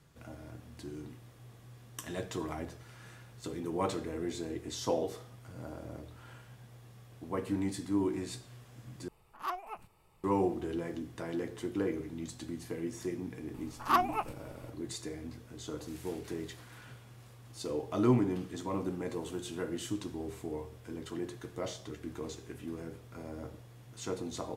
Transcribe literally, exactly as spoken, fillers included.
uh, the electrolyte. So in the water there is a, a salt. Uh, what you need to do is grow the dielectric layer. It needs to be very thin and it needs to uh, withstand a certain voltage. So aluminum is one of the metals which is very suitable for electrolytic capacitors, because if you have uh, certain salt